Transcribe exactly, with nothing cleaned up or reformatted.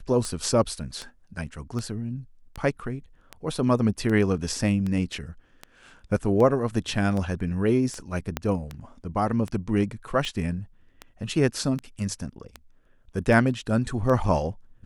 explosive substance, nitroglycerin, picrate, or some other material of the same nature, that the water of the channel had been raised like a dome, the bottom of the brig crushed in, and she had sunk instantly. The damage done to her hull,